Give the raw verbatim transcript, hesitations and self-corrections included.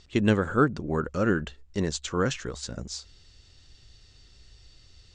He had never heard the word uttered in its terrestrial sense.